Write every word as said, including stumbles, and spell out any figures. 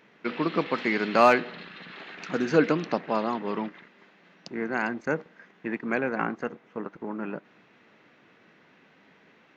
கொடுக்கப்பட்டு இருந்தால் ரிசல்ட்டும் தப்பாக தான் வரும். இதுதான் ஆன்சர். இதுக்கு மேலே இது ஆன்சர் சொல்கிறதுக்கு ஒன்றும் இல்லை.